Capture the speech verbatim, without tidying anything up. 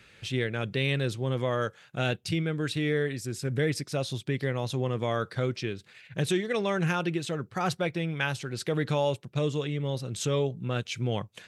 year. Now, Dan is one of our uh, team members here. He's a very successful speaker and also one of our coaches. And so you're going to learn how to get started prospecting, master discovery calls, proposal emails, and so much more.